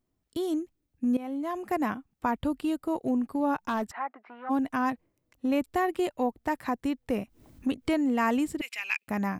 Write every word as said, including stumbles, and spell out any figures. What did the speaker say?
ᱤᱧ ᱧᱮᱞᱧᱟᱢ ᱠᱟᱱᱟ ᱯᱟᱴᱷᱚᱠᱤᱭᱟᱹ ᱠᱚ ᱩᱱᱠᱩᱣᱟᱜ ᱟᱡᱷᱟᱴ ᱡᱤᱭᱚᱱ ᱟᱨ ᱞᱮᱛᱟᱲᱜᱮ ᱚᱠᱛᱟ ᱠᱷᱟᱹᱛᱤᱨᱛᱮ ᱢᱤᱫᱴᱟᱝ ᱞᱟᱹᱞᱤᱥ ᱨᱮ ᱪᱟᱞᱟᱜ ᱠᱟᱱᱟ ᱾